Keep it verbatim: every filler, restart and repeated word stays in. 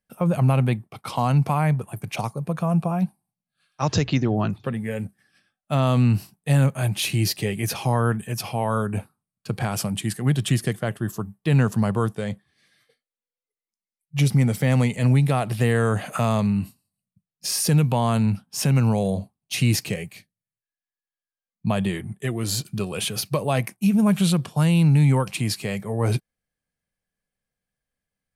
I'm not a big pecan pie, but like the chocolate pecan pie. I'll take either one. Pretty good. Um, and, and cheesecake. It's hard. It's hard to pass on cheesecake. We went to Cheesecake Factory for dinner for my birthday. Just me and the family. And we got their um, Cinnabon cinnamon roll cheesecake. My dude, it was delicious. But like, even like just a plain New York cheesecake or was